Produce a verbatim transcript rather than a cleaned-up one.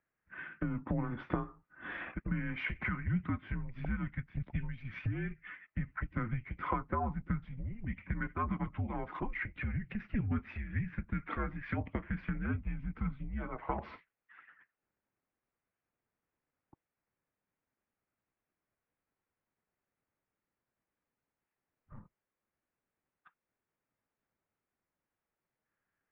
euh, pour l'instant. Mais je suis curieux, toi tu me disais là, que tu étais musicien et puis tu as vécu trente ans aux États-Unis, mais que tu es maintenant de retour en France. Je suis curieux, qu'est-ce qui a motivé cette transition professionnelle des États-Unis à la France?